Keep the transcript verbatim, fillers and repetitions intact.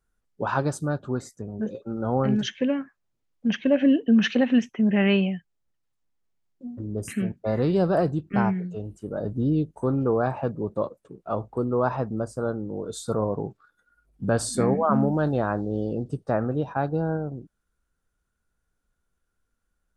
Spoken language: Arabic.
وحاجة اسمها تويستنج، بس ان هو انت المشكلة المشكلة في ال- المشكلة في الاستمرارية. الاستمرارية بقى دي بتاعتك امم انت بقى، دي كل واحد وطاقته او كل واحد مثلا واصراره. بس هو امم عموما يعني انت بتعملي حاجة